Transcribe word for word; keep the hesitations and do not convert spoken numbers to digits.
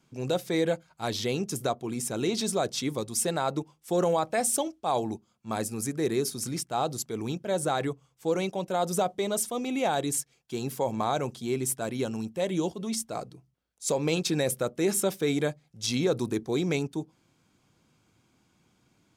Segunda-feira, agentes da Polícia Legislativa do Senado foram até São Paulo, mas nos endereços listados pelo empresário foram encontrados apenas familiares, que informaram que ele estaria no interior do estado. Somente nesta terça-feira, dia do depoimento,